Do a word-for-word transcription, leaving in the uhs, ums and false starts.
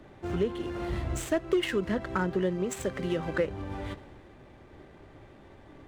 फुले के सत्य शोधक आंदोलन में सक्रिय हो गए।